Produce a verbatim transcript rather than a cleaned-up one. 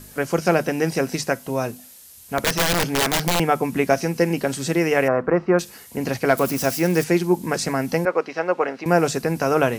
refuerza la tendencia alcista actual. No apreciaremos ni la más mínima complicación técnica en su serie diaria de precios, mientras que la cotización de Facebook se mantenga cotizando por encima de los setenta dólares.